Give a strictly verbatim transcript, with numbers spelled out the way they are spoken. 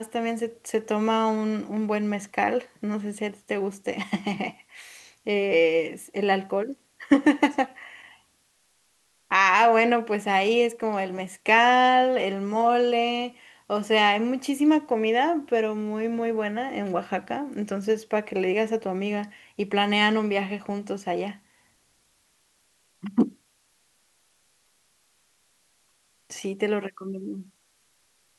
también se, se toma un, un buen mezcal, no sé si a ti te guste eh, el alcohol. Ah, bueno, pues ahí es como el mezcal, el mole, o sea, hay muchísima comida, pero muy, muy buena en Oaxaca. Entonces, para que le digas a tu amiga y planean un viaje juntos allá. Sí, te lo recomiendo.